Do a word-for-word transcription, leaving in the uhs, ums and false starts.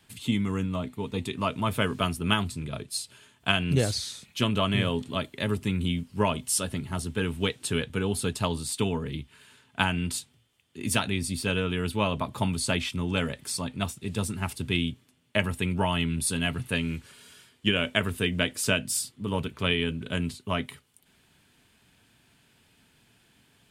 humour in like what they do. Like my favourite band's the Mountain Goats, and yes. John Darnielle, yeah. like everything he writes, I think has a bit of wit to it, but it also tells a story. And exactly as you said earlier as well about conversational lyrics, like nothing, it doesn't have to be everything rhymes and everything, you know, everything makes sense melodically and and like.